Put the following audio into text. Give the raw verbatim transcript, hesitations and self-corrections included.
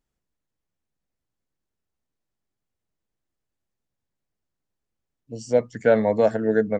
بالظبط كده، الموضوع حلو جدا